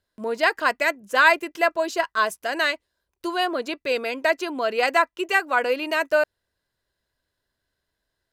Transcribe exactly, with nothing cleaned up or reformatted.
म्हज्या खात्यांत जाय तितले पयशे आसतनाय तुवें म्हजी पेमॅन्टाची मर्यादा कित्याक वाडयली ना तर?